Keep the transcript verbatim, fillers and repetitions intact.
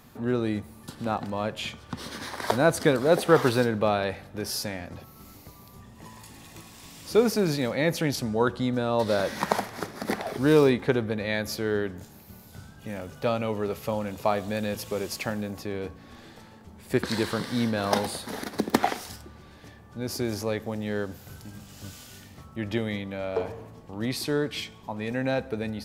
really not much. And that's gonna, that's represented by this sand. So this is, you know, answering some work email that really could have been answered, you know, done over the phone in five minutes, but it's turned into fifty different emails. And this is like when you're you're doing uh, research on the internet, but then you